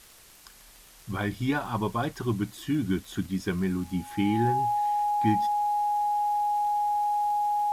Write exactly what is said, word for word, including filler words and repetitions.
Weil hier aber weitere Bezüge zu dieser Melodie fehlen, gilt